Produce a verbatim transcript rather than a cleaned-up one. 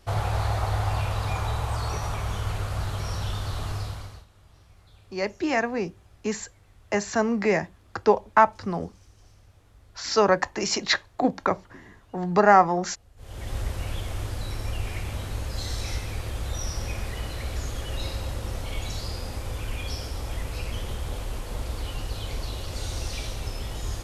Я первый из СНГ, кто апнул сорок тысяч кубков в Бравл.